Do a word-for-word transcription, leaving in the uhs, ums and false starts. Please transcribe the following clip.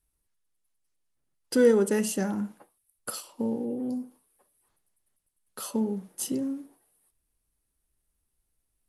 对，我在想口口径。